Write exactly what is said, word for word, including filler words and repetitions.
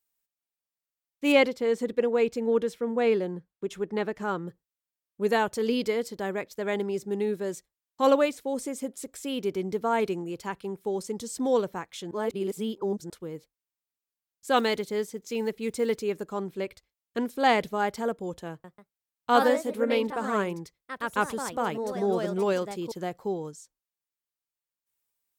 The editors had been awaiting orders from Wayland, which would never come. Without a leader to direct their enemies' manoeuvres, Holloway's forces had succeeded in dividing the attacking force into smaller factions with. Some editors had seen the futility of the conflict and fled via teleporter. Others had remained behind, out of spite more than loyalty to their cause.